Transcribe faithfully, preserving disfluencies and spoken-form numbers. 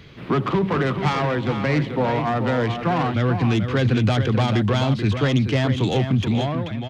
recuperative powers of baseball are very strong. American League President Doctor Bobby Brown says training camps will open tomorrow.